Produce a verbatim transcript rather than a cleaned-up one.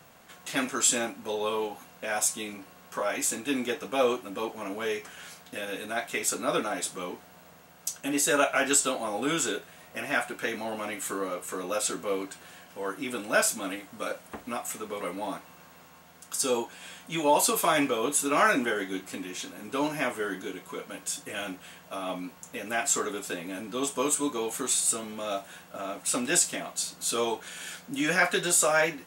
ten percent below asking price and didn't get the boat, and the boat went away. Uh, in that case, another nice boat. And he said, I, I just don't want to lose it and have to pay more money for a, for a lesser boat, or even less money, but not for the boat I want. So you also find boats that aren't in very good condition and don't have very good equipment and um, and that sort of a thing, and those boats will go for some uh, uh, some discounts. So you have to decide